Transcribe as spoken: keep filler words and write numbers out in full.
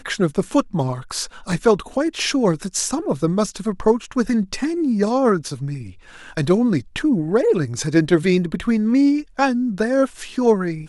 of the footmarks, I felt quite sure that some of them must have approached within ten yards of me, and only two railings had intervened between me and their fury.